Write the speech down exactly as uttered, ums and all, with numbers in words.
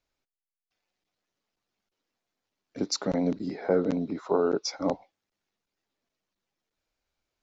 It's going to be heaven before it's hell.